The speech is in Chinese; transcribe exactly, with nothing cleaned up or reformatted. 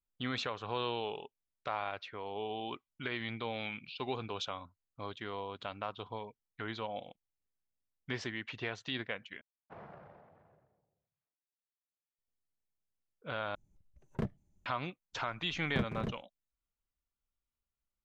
因为小时候打球类运动受过很多伤，然后就长大之后有一种类似于 P T S D 的感觉。呃，场场地训练的那种，